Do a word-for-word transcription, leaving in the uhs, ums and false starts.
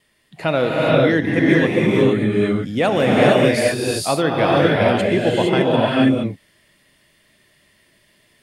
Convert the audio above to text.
kind of weird hippie looking dude yelling at this other guy. There's people behind them.